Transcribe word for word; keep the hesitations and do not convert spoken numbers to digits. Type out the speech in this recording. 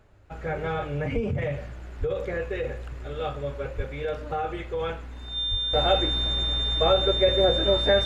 का नाम नहीं है। लोग कहते हैं अल्लाह अकबर कबीरा, सहाबी कौन? सहाबी। बाद लोग कहते हैं हसन हुसैन